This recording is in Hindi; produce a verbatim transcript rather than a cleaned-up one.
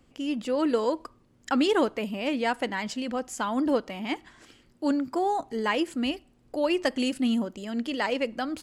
कि जो लोग अमीर होते हैं या फाइनेंशियली बहुत साउंड होते हैं उनको लाइफ में कोई तकलीफ नहीं होती है, उनकी लाइफ एकदम